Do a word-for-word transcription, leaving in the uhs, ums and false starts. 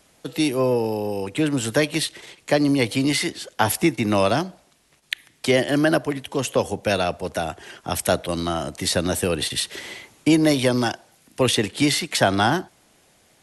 ότι ο κ. Μητσοτάκης κάνει μια κίνηση αυτή την ώρα και με ένα πολιτικό στόχο πέρα από τα, αυτά των, της αναθεώρησης. Είναι για να προσελκύσει ξανά